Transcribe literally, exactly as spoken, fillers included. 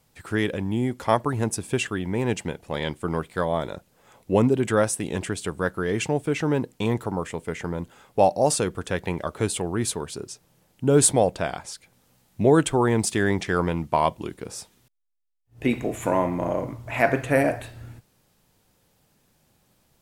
to create a new comprehensive fishery management plan for North Carolina, one that addressed the interests of recreational fishermen and commercial fishermen while also protecting our coastal resources. No small task. Moratorium Steering Chairman Bob Lucas. People from um, Habitat,